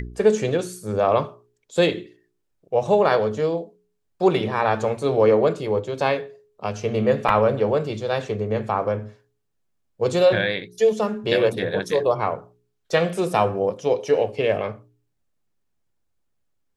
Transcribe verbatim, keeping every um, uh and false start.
这个群就死了咯。所以我后来我就不理他了。总之我有问题我就在啊群里面发文，有问题就在群里面发文。我觉得就算别人怎么做都好，这样至少我做就 OK 了。